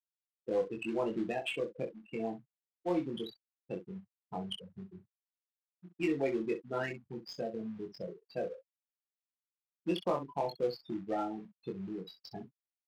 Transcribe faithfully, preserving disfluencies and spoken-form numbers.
So if you want to do that shortcut, you can, or you can just type in construct. Either way, you'll get nine point seven, et cetera, et cetera. This problem calls us to round to the nearest tenth.